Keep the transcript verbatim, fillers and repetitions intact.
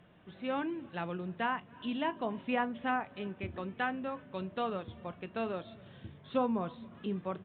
la voluntad y la confianza en que contando con todos, porque todos somos importantes,